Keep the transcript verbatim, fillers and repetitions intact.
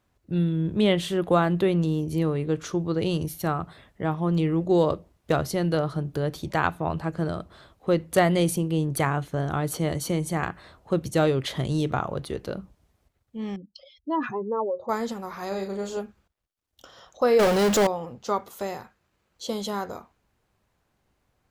嗯，面试官对你已经有一个初步的印象，然后你如果表现得很得体大方，他可能会在内心给你加分，而且线下会比较有诚意吧，我觉得。嗯，那还那我突然想到还有一个就是会有那种 job fair 线下的。